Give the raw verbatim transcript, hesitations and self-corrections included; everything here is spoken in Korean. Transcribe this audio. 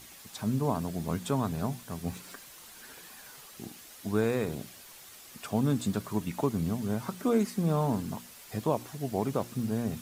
잠도 안 오고 멀쩡하네요? 라고. 왜, 저는 진짜 그거 믿거든요. 왜 학교에 있으면 막 배도 아프고 머리도 아픈데